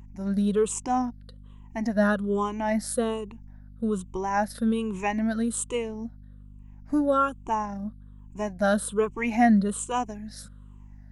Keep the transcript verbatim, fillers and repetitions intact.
The leader stopped, and to that one I said, who was blaspheming vehemently still, "Who art thou, that thus reprehendest others?"